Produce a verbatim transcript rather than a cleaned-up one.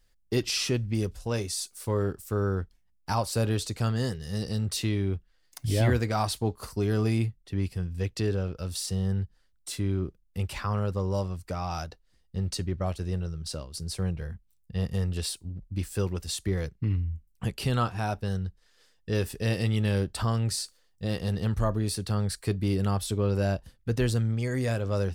it should be a place for for outsiders to come in and, and to yeah. hear the gospel clearly, to be convicted of, of sin, to encounter the love of God, and to be brought to the end of themselves and surrender and, and just be filled with the Spirit. Mm. It cannot happen if, and, and you know, tongues and, and improper use of tongues could be an obstacle to that, but there's a myriad of other